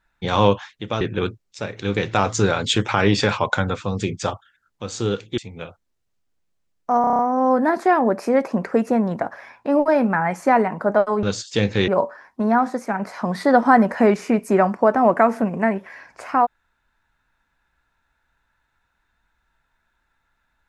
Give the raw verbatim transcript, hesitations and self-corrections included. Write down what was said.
然后一半留在留给大自然去拍一些好看的风景照，或是疫情的。哦，那这样我其实挺推荐你的，因为马来西亚两个都的时间可以。有。你要是喜欢城市的话，你可以去吉隆坡，但我告诉你，那里超